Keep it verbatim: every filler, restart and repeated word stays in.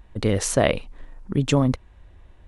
I dare say, rejoined